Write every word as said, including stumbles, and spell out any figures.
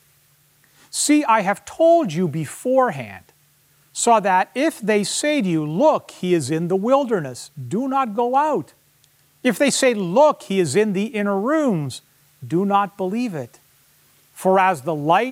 See, I have told you beforehand, so that if they say to you, look, he is in the wilderness, do not go out. If they say, look, he is in the inner rooms, do not believe it. For as the light